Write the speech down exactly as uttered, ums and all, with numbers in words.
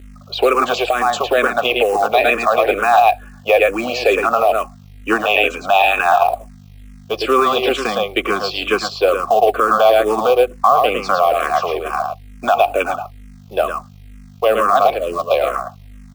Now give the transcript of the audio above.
So what if we just find two random people, their names aren't even Matt, yet we say, no, no, no, your name is Matt now. It's really interesting because you just uh, pull the curtain back a little bit. Our names are not actually Matt. No, they're not. No. We're not going to tell you what they are.